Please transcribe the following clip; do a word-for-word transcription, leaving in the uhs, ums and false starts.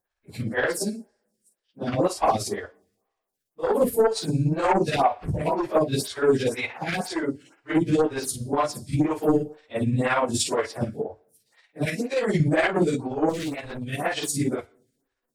comparison. Now let's pause here. The older folks no doubt probably felt discouraged as they had to rebuild this once beautiful and now destroyed temple. And I think they remember the glory and the majesty of the